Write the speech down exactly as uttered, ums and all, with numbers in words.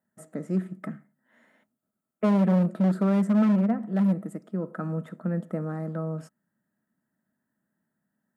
específica. Pero incluso de esa manera la gente se equivoca mucho con el tema de los